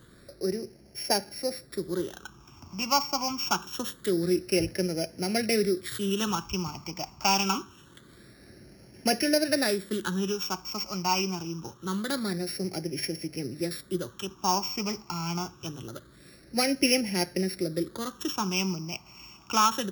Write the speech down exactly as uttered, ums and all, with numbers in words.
ഒരു സക്സസ് സ്റ്റോറിയാണ്. ദിവസവും സക്സസ് സ്റ്റോറി കേൾക്കുന്നത് നമ്മളുടെ ഒരു ശീലമാക്കി മാറ്റുക. കാരണം മറ്റുള്ളവരുടെ ലൈഫിൽ അങ്ങനൊരു സക്സസ് ഉണ്ടായി എന്നറിയുമ്പോൾ നമ്മുടെ മനസ്സും അത് വിശ്വസിക്കും, യെസ് ഇതൊക്കെ പോസിബിൾ ആണ് എന്നുള്ളത്. വൺ പി എം ഹാപ്പിനെസ് ക്ലബിൽ കുറച്ച് സമയം മുന്നേ ക്ലാസ് എടുത്ത്